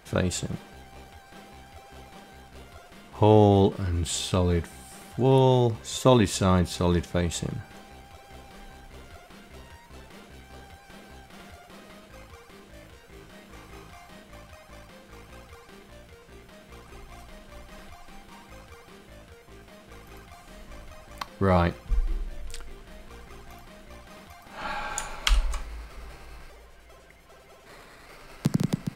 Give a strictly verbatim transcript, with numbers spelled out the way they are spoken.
facing. Whole and solid wall, solid side, solid facing. Right.